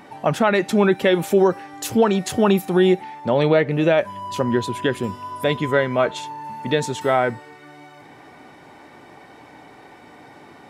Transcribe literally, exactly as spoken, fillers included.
I'm trying to hit two hundred K before twenty twenty-three. And the only way I can do that is from your subscription. Thank you very much. If you didn't subscribe,